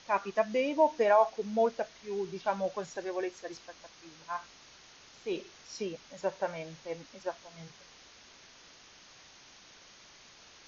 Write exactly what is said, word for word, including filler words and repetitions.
capita, bevo, però con molta più, diciamo, consapevolezza rispetto a prima. Sì, sì, esattamente, esattamente.